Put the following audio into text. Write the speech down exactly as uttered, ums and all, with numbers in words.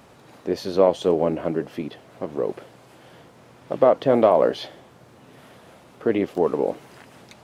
This is also one hundred feet of rope. About ten dollars. Pretty affordable.